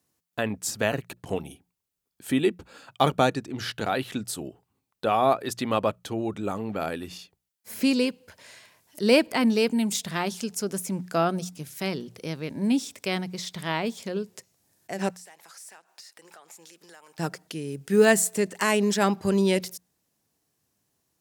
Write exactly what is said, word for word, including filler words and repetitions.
Ein Zwergpony. Philipp arbeitet im Streichelzoo. Da ist ihm aber todlangweilig. Philipp lebt ein Leben im Streichelzoo, das ihm gar nicht gefällt. Er wird nicht gerne gestreichelt. Er hat es einfach satt, den ganzen lieben langen Tag gebürstet, einschamponiert.